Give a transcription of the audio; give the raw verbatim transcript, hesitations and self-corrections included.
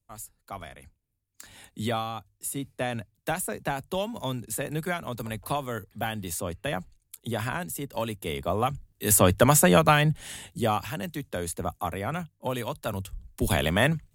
kaveri. Ja sitten tässä tämä Tom on, se nykyään on tämmöinen cover-bändisoittaja. Ja hän sitten oli keikalla soittamassa jotain. Ja hänen tyttöystävä Ariana oli ottanut puhelimen